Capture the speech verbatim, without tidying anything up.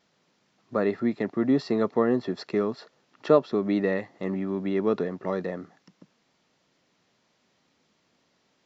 but if we can produce Singaporeans with skills jobs will be there and we will be able to employ them